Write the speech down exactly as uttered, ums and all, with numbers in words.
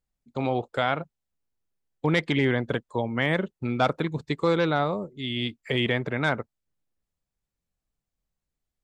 como buscar un equilibrio entre comer, darte el gustico del helado y, e ir a entrenar.